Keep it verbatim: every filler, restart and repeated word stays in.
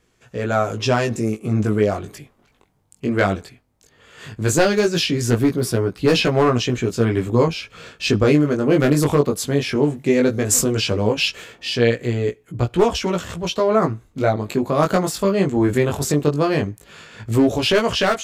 אלא giant in the reality. in reality. וזה רגע איזושהי זווית מסוימת. יש המון אנשים שיוצא לי לפגוש, שבאים ומדברים, ואני זוכר את עצמי, שוב, כילד בן עשרים ושלוש, שבטוח שהוא הולך לכבוש את העולם. למה? כי הוא קרא כמה ספרים, והוא הבין איך עושים את הדברים. והוא חושב עכשיו